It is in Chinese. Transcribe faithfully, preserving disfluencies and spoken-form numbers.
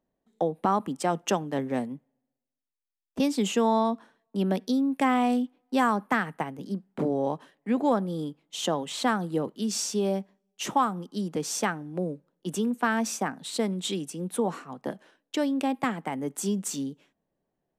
偶包比较重的人。天使说，你们应该要大胆的一搏，如果你手上有一些创意的项目，已经发想甚至已经做好的，就应该大胆的积极，